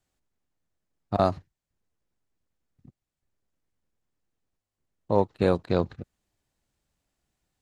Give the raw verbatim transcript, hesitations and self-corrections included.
हाँ। Okay okay okay.